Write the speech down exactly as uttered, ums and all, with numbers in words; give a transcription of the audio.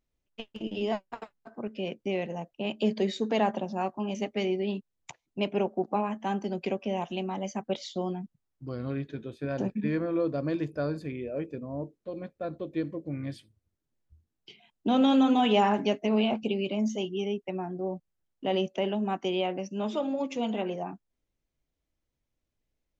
seguida porque de verdad que estoy súper atrasada con ese pedido y me preocupa bastante, no quiero quedarle mal a esa persona. Bueno, listo, entonces dale, Entonces, escríbemelo, dame el listado enseguida, ¿viste? No tomes tanto tiempo con eso. no, no, no, no, ya, ya te voy a escribir enseguida y te mando la lista de los materiales. No son muchos en realidad.